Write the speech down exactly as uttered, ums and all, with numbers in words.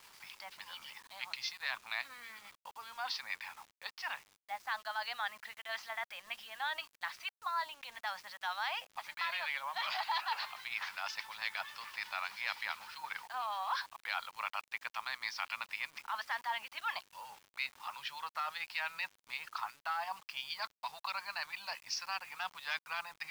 කිසි දෙයක් නෑ. ඔබ විමර්ශනයට යනවා. එච්චරයි. දැන් සංග වගේ මනින් ක්‍රිකටර්ස්ලටත් එන්න කියනවානේ. ලසිත් මාලින් ගෙන දවසට තමයි. අපි බැරේ කියලා මම. අපි දෙදාස් එකොළහ ගත්තොත් ඒ තරංගේ අපි අනුශූරයෝ. ඔව්. අපි අල්ලපු රටත් එක්ක තමයි මේ සටන තියෙන්නේ. අවසන් තරංගේ තිබුණේ. ඔව්. මේ අනුශූරතාවය කියන්නේ මේ කණ්ඩායම් කීයක් පහු කරගෙන ඇවිල්ලා ඉස්සරහට ගෙනාපු ජයග්‍රහණයත් එක්ක